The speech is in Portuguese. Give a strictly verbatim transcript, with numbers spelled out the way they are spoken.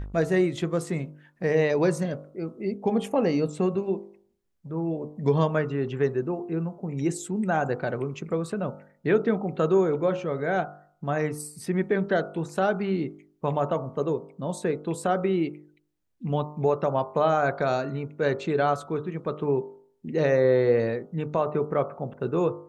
Mas aí, tipo assim, é, o exemplo, eu, e como eu te falei, eu sou do, do, do ramo aí de, de vendedor, eu não conheço nada, cara, vou mentir pra você não. Eu tenho um computador, eu gosto de jogar, mas se me perguntar, tu sabe formatar o computador? Não sei. Tu sabe mon- botar uma placa, limpa, é, tirar as coisas, tudo pra tu é, limpar o teu próprio computador?